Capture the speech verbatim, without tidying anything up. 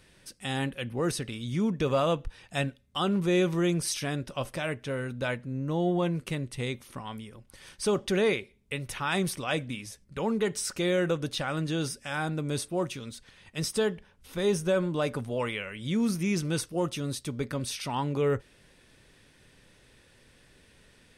and adversity, you develop an unwavering strength of character that no one can take from you. So today, in times like these, don't get scared of the challenges and the misfortunes. Instead, face them like a warrior. Use these misfortunes to become stronger.